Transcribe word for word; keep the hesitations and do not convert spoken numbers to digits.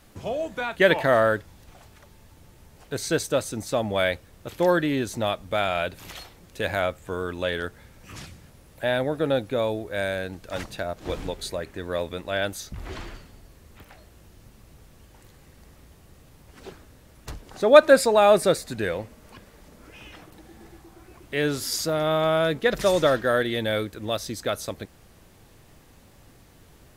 Hold that Get thought. a card. Assist us in some way. Authority is not bad to have for later. And we're going to go and untap what looks like the relevant lands. So what this allows us to do is uh, get a Felidar Guardian out unless he's got something.